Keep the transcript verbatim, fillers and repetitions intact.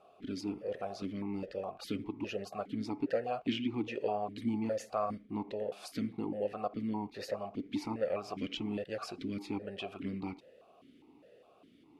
organizowane, to stoją pod dużym znakiem zapytania. Jeżeli chodzi o Dni Miasta, no to wstępne umowy na pewno zostaną podpisane, ale zobaczymy, jak sytuacja będzie wyglądać.